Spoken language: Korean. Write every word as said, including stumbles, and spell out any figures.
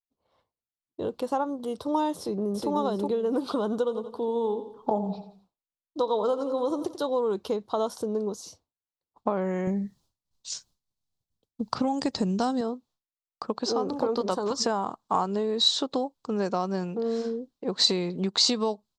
이렇게 사람들이 통화할 수 있는 통화가 연결되는 걸 만들어 놓고 어. 너가 원하는 것만 선택적으로 이렇게 받아서 듣는 거지. 헐. 그런 게 된다면 그렇게 사는 응, 것도 나쁘지 않을 수도. 근데 나는 음. 역시 육십억